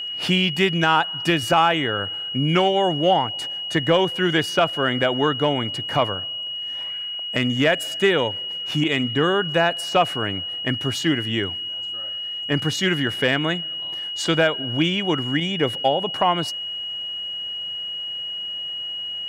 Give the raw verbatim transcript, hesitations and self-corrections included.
He did not desire nor want to go through this suffering that we're going to cover. And yet still, he endured that suffering in pursuit of you, That's right. in pursuit of your family, so that we would read of all the promises